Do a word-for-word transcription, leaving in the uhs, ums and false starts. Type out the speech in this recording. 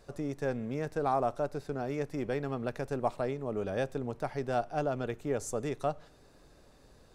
تنمية العلاقات الثنائية بين مملكة البحرين والولايات المتحدة الأمريكية الصديقة